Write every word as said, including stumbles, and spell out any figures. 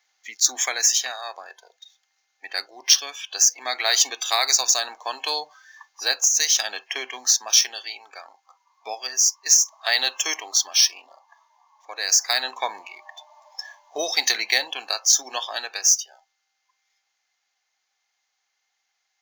wie zuverlässig er arbeitet. Mit der Gutschrift des immer gleichen Betrages auf seinem Konto setzt sich eine Tötungsmaschinerie in Gang. Boris ist eine Tötungsmaschine, vor der es keinen Kommen gibt. Hochintelligent und dazu noch eine Bestie.